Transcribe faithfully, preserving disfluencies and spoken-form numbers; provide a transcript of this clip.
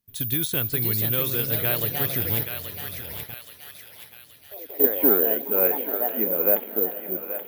to do something to do when something you know that a guy like Richard Lincoln. Sure is. Uh, you know, that's the, the